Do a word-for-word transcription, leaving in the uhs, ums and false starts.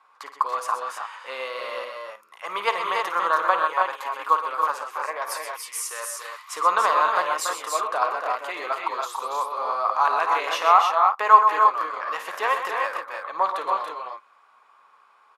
che cosa, e, e mi viene in mente proprio l'Albania, perché mi ricordo la frase di quel ragazzo che disse: secondo me l'Albania è sottovalutata perché io l'accosto uh, alla Grecia, però più economica. Ed effettivamente è vero, è molto economico.